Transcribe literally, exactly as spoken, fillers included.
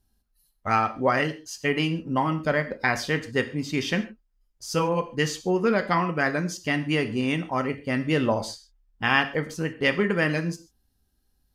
uh, while studying non-current assets depreciation. So disposal account balance can be a gain or it can be a loss. And if it's a debit balance,